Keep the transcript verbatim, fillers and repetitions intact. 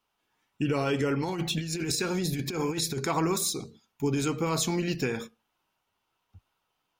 Il a également utilisé les services du terroriste Carlos pour des opérations militaires.